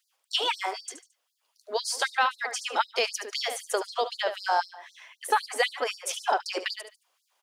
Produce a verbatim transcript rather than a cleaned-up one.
And we'll start off our team updates with this. It's a little bit of a, it's not exactly a team update, but